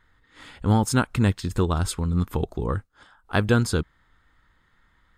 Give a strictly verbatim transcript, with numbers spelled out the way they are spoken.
And while it's not connected to the last one in the folklore, I've done so.